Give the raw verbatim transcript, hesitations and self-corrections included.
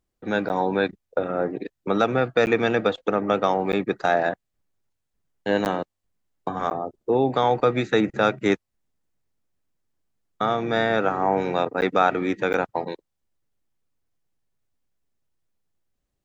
मैं गांव में अ, मतलब मैं पहले मैंने बचपन अपना गांव में ही बिताया है है ना। हाँ, तो गांव का भी सही था खेत। हाँ, मैं रहा हूँगा भाई, बारहवीं तक रहा हूँ।